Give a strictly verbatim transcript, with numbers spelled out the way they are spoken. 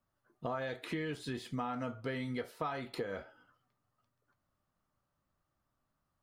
I accuse this man of being a faker.